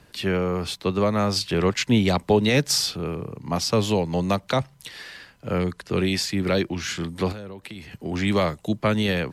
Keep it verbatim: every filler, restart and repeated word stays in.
stodvanásťročný Japonec Masazo Nonaka, ktorý si vraj už dlhé roky užíva kúpanie